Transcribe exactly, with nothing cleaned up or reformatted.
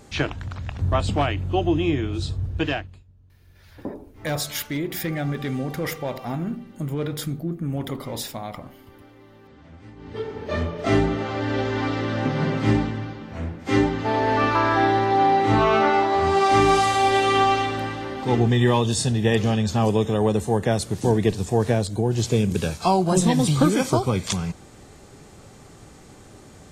Russ White, Global News, Bedeck. Erst spät fing er mit dem Motorsport an und wurde zum guten Motocross-Fahrer. Global meteorologist Cindy Day joining us now with a look at our weather forecast. Before we get to the forecast, gorgeous day in Bedeck. Oh, wasn't it beautiful? It was almost perfect for kite flying.